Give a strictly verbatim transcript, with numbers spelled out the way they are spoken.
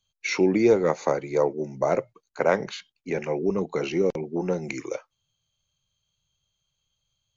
Solia agafar-hi algun barb, crancs i en alguna ocasió alguna anguila.